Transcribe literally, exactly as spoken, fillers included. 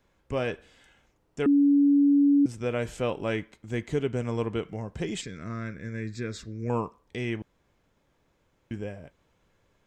But there were that I felt like they could have been a little bit more patient on, and they just weren't able to do that.